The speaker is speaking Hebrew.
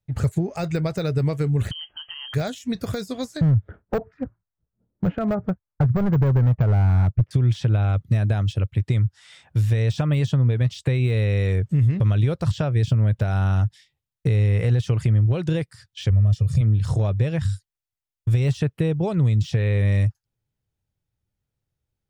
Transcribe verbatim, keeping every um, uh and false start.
ידחפו עד למטה לאדמה והם הולכים גש מתוך האזור הזה? אופציה, מה שאמרת. אז בוא נדבר באמת על הפיצול של הבני אדם, של הפליטים, ושם יש לנו באמת שתי פמליות עכשיו, יש לנו את אלה שהולכים עם וולדרק, שממש הולכים לכרוע ברך, ויש את ברונווין, ש...